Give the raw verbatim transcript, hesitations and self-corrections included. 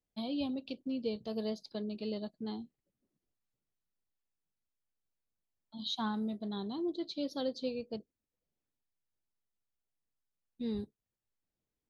है ये हमें कितनी देर तक रेस्ट करने के लिए रखना है? और शाम में बनाना है मुझे छः साढ़े छः के करीब। हम्म।